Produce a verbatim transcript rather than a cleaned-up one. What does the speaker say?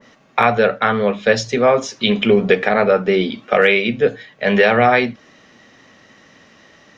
Other annual festivals include the Canada Day Parade and the Aride.